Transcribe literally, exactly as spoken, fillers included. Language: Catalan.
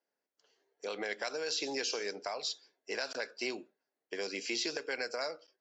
El mercat de les Índies Orientals era atractiu, però difícil de penetrar